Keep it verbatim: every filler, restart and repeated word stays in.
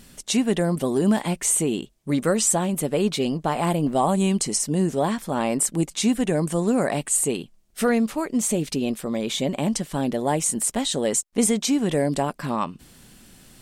Juvederm Voluma X C. Reverse signs of aging by adding volume to smooth laugh lines with Juvederm Volure X C. For important safety information and to find a licensed specialist, visit Juvederm dot com.